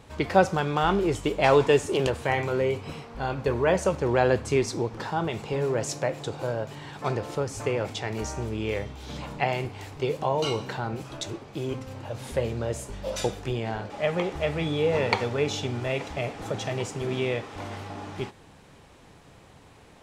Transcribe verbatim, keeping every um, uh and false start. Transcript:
Because my mom is the eldest in the family, um, the rest of the relatives will come and pay respect to her on the first day of Chinese New Year. And they all will come to eat her famous popiah. Every, every year, the way she makes for Chinese New Year,